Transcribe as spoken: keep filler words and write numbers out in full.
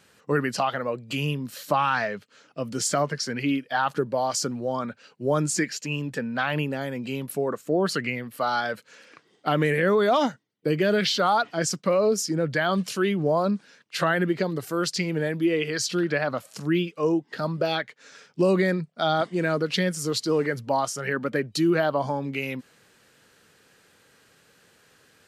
We're going to be talking about game five of the Celtics and Heat after Boston won one sixteen to ninety-nine in game four to force a game five. I mean, here we are. They get a shot, I suppose, you know, down three one, trying to become the first team in N B A history to have a three oh comeback. Logan, uh, you know, their chances are still against Boston here, but they do have a home game.